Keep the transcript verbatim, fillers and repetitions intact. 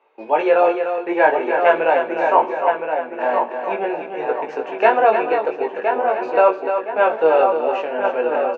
One year regarding the camera and the sound, and even in the Pixel three camera we get the photo camera stuff, we have the motion as well.